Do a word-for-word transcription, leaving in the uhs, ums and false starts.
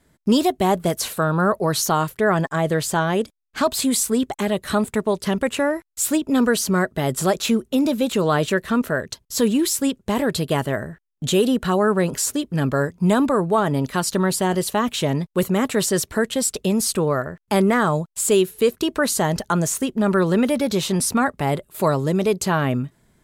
Need a bed that's firmer or softer on either side? Helps you sleep at a comfortable temperature? Sleep Number Smart Beds let you individualize your comfort, so you sleep better together. J D Power ranks Sleep Number number one in customer satisfaction with mattresses purchased in-store. And now, save fifty percent on the Sleep Number Limited Edition Smart Bed for a limited time.